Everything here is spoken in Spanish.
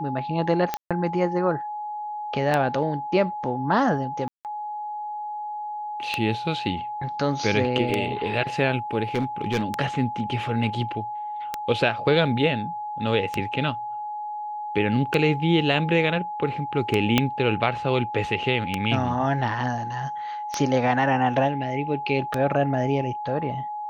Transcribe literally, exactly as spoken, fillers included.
Imagínate el Arsenal metía ese gol. Quedaba todo un tiempo, más de un tiempo. Sí, eso sí. Pero es que Entonces, el Arsenal, por ejemplo, yo nunca sentí que fuera un equipo. O sea, juegan bien, no voy a decir que no. Pero nunca les vi el hambre de ganar, por ejemplo, que el Inter o el Barça o el P S G y mismo. no, nada, nada. Si le ganaran al Real Madrid, porque es el peor Real Madrid de la historia.